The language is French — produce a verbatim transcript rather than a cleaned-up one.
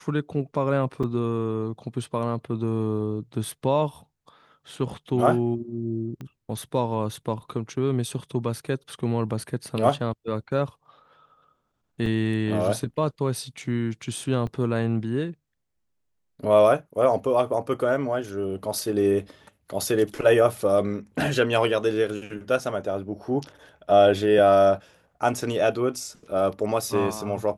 Je voulais qu'on parlait un peu de, qu'on puisse parler un peu de, de sport, Ouais, surtout en sport, euh, sport comme tu veux, mais surtout basket, parce que moi, le basket, ça me ouais, tient un peu à cœur. Et je ouais, sais pas, toi, si tu, tu suis un peu la N B A. ouais, ouais, ouais, un peu, un peu quand même, ouais, je, quand c'est les, quand c'est les playoffs, euh, j'aime bien regarder les résultats, ça m'intéresse beaucoup. Euh, j'ai euh, Anthony Edwards, euh, pour moi, c'est, c'est mon Ah, joueur